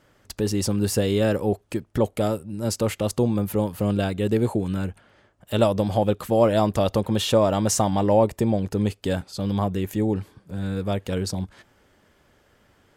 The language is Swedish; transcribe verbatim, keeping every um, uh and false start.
precis som du säger, och plocka den största stommen från, från lägre divisioner. Eller ja, de har väl kvar, jag antar att de kommer köra med samma lag till mångt och mycket som de hade i fjol, eh, verkar det som.